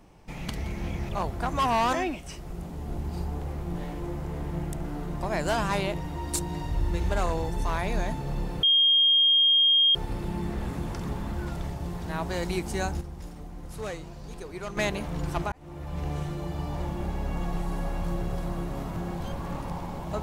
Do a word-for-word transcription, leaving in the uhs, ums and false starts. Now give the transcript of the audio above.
Oh, come on. Dang it. Có vẻ rất là hay đấy. Mình bắt đầu khoái rồi đấy. Nào bây giờ đi được chưa? Xuôi như kiểu Iron Man ấy, khám bại.